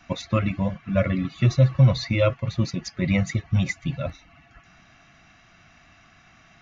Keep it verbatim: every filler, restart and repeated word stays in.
apostólico, la religiosa es conocida por sus experiencias místicas.